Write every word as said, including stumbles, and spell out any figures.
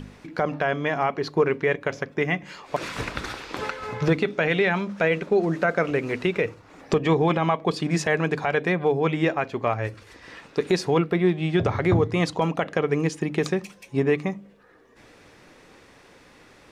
कम time में आप इसको रिपेयर कर सकते हैं। और देखिए पहले हम पैंट को उल्टा कर लेंगे, ठीक है। तो जो होल हम आपको सीधी साइड में दिखा रहे थे वो होल ये आ चुका है। तो इस होल पे जो ये जो धागे होते हैं इसको हम कट कर देंगे इस तरीके से, ये देखें।